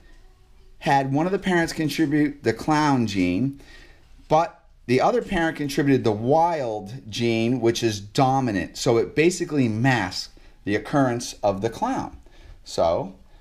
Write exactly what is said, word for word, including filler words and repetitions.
had one of the parents contribute the clown gene, but the other parent contributed the wild gene, which is dominant. So it basically masks the occurrence of the clown. So